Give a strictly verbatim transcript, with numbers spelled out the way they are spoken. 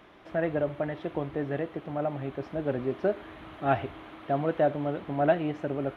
असणारे गरम पाण्याचे कोणते झरे ते तुम्हाला माहीत असणं गरजेचं आहे. त्यामुळे त्या तुम्हाला तुम्हाला हे सर्व